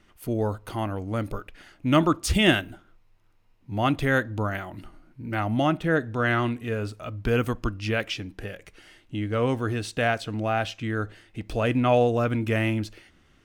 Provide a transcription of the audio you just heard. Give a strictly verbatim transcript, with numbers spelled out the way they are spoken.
for Connor Limpert. Number ten, Montaric Brown. Now, Montaric Brown is a bit of a projection pick. You go over his stats from last year. He played in all eleven games.